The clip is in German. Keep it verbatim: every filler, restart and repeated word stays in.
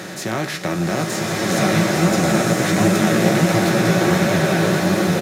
Sozialstandards seien integraler Bestandteil der